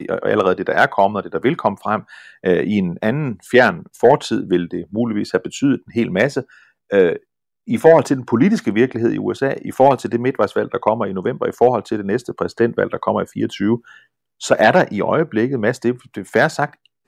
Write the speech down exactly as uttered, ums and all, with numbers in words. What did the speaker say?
allerede det, der er kommet, og det, der vil komme frem. Øh, I en anden fjern fortid vil det muligvis have betydet en hel masse. Øh, I forhold til den politiske virkelighed i U S A, i forhold til det midtvejsvalg, der kommer i november, i forhold til det næste præsidentvalg, der kommer i fireogtyve, så er der i øjeblikket, Mads, det er fair sagt,